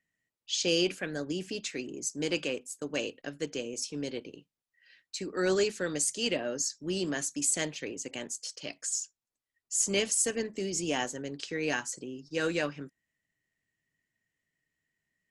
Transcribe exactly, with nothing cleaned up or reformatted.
Shade from the leafy trees mitigates the weight of the day's humidity. Too early for mosquitoes, we must be sentries against ticks. Sniffs of enthusiasm and curiosity yo-yo him